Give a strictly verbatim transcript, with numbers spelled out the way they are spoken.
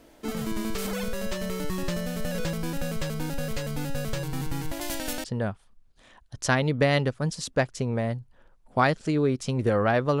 Enough. A tiny band of unsuspecting men, quietly awaiting the arrival